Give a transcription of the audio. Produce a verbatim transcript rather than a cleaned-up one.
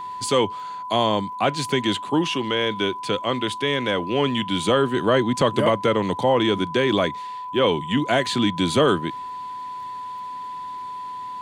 So um, I just think it's crucial, man, to, to understand that, one, you deserve it, right? We talked yep. about that on the call the other day. Like, yo, you actually deserve it.